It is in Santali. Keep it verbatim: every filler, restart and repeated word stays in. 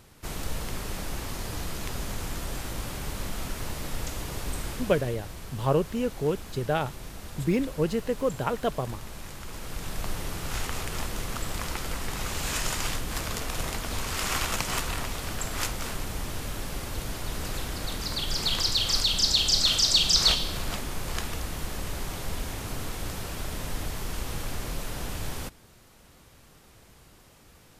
ᱵᱟᱰᱟᱭᱟ ᱵᱷᱟᱨᱚᱛᱤᱭᱟᱹ ᱠᱳᱪ ᱪᱮᱫᱟᱜ ᱵᱤᱱ ᱚᱡᱮ ᱛᱮᱠᱚ ᱫᱟᱞ ᱛᱟᱯᱟᱢᱟ?